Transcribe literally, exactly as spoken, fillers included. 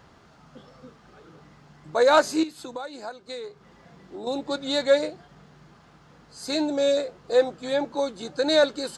बयासी सूबाई हल्के नून को दिए गए। सिंध में एम क्यू एम को जितने हल्के